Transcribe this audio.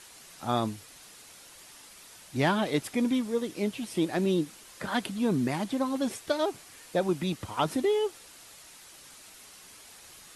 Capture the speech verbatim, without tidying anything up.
Um, yeah, it's going to be really interesting. I mean, God, can you imagine all this stuff that would be positive?